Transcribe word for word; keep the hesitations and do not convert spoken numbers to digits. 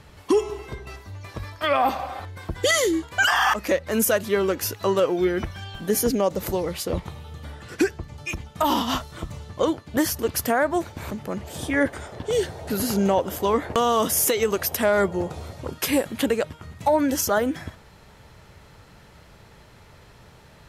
Okay, inside here looks a little weird. This is not the floor, so. Oh, this looks terrible. Jump on here, because this is not the floor. Oh, city looks terrible. Okay, I'm trying to get on the sign.